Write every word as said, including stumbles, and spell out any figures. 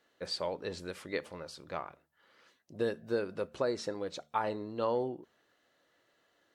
Assault is the forgetfulness of God. The, the, the place in which I know